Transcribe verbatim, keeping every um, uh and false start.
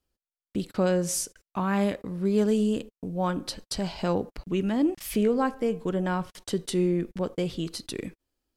because I really want to help women feel like they're good enough to do what they're here to do.